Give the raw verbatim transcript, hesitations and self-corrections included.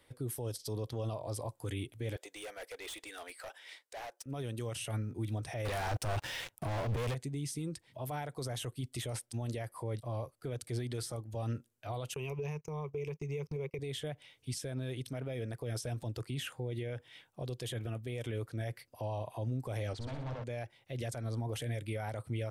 folytatódott volna az akkori bérleti díjemelkedési dinamika. Tehát nagyon gyorsan úgymond helyreállt a, a bérleti díjszint. A várakozások itt is azt mondják, hogy a következő időszakban alacsonyabb lehet a bérleti díjak növekedése, hiszen itt már bejönnek olyan szempontok is, hogy adott esetben a bérlőknek a, a munkahely az megmarad, de egyáltalán az magas energiaárak miatt